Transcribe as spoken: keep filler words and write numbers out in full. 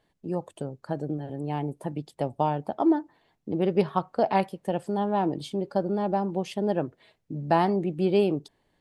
yoktu kadınların. Yani tabii ki de vardı ama hani böyle bir hakkı erkek tarafından vermiyordu. Şimdi kadınlar ben boşanırım, ben bir bireyim.